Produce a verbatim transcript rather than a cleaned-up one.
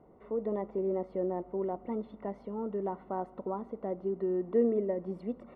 de la télé nationale pour la planification de la phase trois, c'est-à-dire de deux mille dix-huit